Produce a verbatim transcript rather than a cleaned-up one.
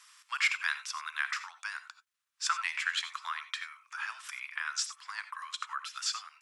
Much depends on the natural bent. Some natures incline to the healthy as the plant grows towards the sun.